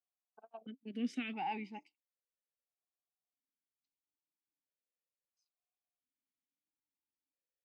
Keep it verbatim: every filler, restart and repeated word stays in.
آه، الموضوع صعب أوي شكله.